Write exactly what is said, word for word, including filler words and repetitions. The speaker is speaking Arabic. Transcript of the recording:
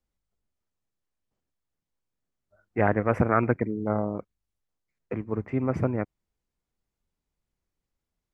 يعني مثلا عندك ال- البروتين مثلا يعني.